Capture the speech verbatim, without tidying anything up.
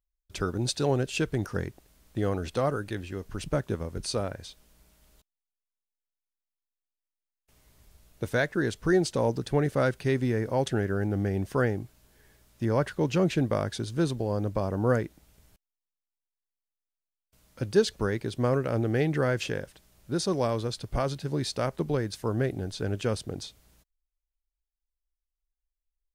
The turbine still in its shipping crate. The owner's daughter gives you a perspective of its size. The factory has pre-installed the twenty-five K V A alternator in the main frame. The electrical junction box is visible on the bottom right. A disc brake is mounted on the main drive shaft. This allows us to positively stop the blades for maintenance and adjustments.